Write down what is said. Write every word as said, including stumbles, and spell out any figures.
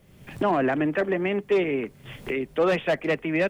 No, lamentablemente eh, toda esa creatividad